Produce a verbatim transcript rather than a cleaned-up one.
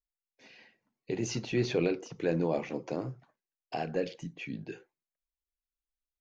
Elle est située sur l'Altiplano argentin, à d'altitude.